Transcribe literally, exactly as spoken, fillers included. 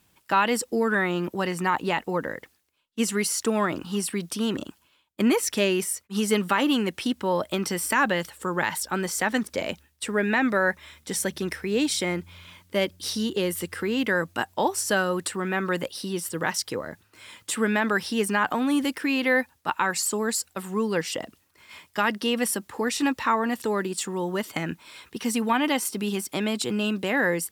God is ordering what is not yet ordered. He's restoring. He's redeeming. In this case, he's inviting the people into Sabbath for rest on the seventh day to remember, just like in creation, that he is the creator, but also to remember that he is the rescuer. To remember he is not only the creator, but our source of rulership. God gave us a portion of power and authority to rule with him because he wanted us to be his image and name bearers